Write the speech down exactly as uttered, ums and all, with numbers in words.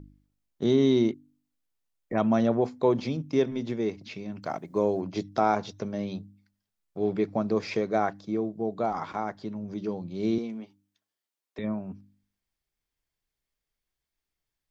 E amanhã eu vou ficar o dia inteiro me divertindo, cara. Igual de tarde também. Vou ver quando eu chegar aqui, eu vou agarrar aqui num videogame. Tem um.